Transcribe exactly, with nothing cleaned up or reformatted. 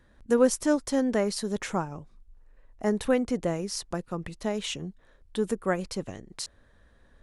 There were still ten days to the trial, and twenty days, by computation, to the great event.